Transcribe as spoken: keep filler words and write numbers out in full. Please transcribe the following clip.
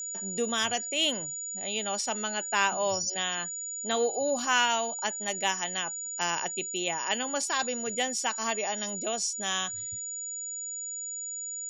Dumarating, ah, you know, sa mga tao Yes. na nauuhaw at naghahanap, ah, Ate Pia. Anong masabi mo diyan sa kaharian ng Diyos na